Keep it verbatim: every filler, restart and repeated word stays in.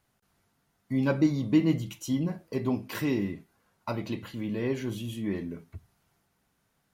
Une abbaye bénédictine est donc créée, avec les privilèges usuels.